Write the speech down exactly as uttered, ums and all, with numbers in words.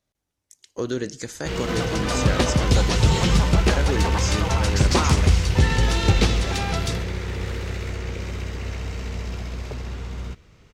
Odore di caffè correva come si era riscaldato il piede. Era quello che si sentiva nella cucina.